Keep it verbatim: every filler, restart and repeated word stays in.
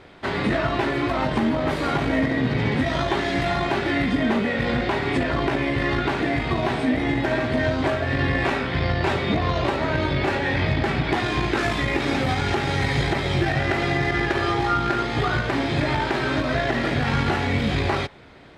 Tell me what you want from me. Tell me all the things you hear. Tell me if the people see that kill me. All around me, all that is right. They don't want to find out when I